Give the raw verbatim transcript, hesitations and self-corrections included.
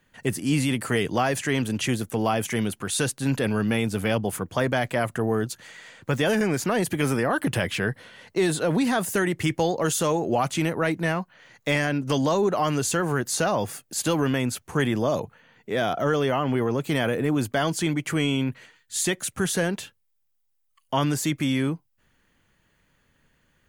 It's easy to create live streams and choose if the live stream is persistent and remains available for playback afterwards. But the other thing that's nice because of the architecture is uh, we have thirty people or so watching it right now, and the load on the server itself still remains pretty low. Yeah, early on we were looking at it, and it was bouncing between six percent on the C P U